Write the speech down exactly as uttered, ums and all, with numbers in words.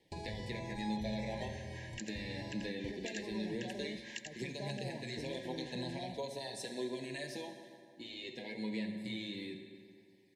Tengo que ir aprendiendo cada rama de, de lo que viene siendo el real estate. Y ciertamente gente dice, oye, enfócate en una sola cosa, sé muy bueno en eso y te va a ir muy bien. Y